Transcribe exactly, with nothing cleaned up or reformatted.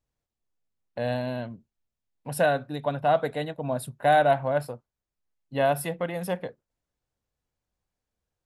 Eh, o sea, de cuando estaba pequeño, como de sus caras o eso. Ya sí experiencias que,